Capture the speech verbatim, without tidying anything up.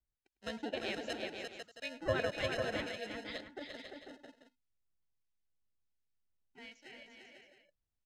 บางทีก็แอบแอบวิ่งพรวดออกไปก็ได้นะใช่ใช่